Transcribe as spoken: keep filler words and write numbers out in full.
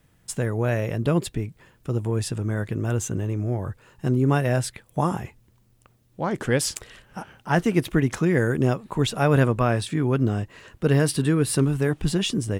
their way and don't speak for the voice of American medicine anymore. And you might ask, why? Why, Chris? I think it's pretty clear. Now, of course, I would have a biased view, wouldn't I? But it has to do with some of their positions they